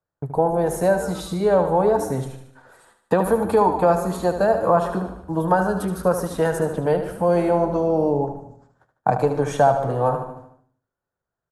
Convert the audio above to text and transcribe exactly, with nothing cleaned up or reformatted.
Me convencer a assistir, eu vou e assisto. Tem um filme que eu, que eu assisti até, eu acho que um dos mais antigos que eu assisti recentemente foi um do, aquele do Chaplin lá.